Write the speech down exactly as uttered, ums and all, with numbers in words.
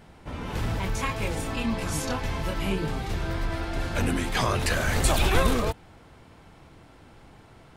Attackers in. Stop the payload. Enemy contact.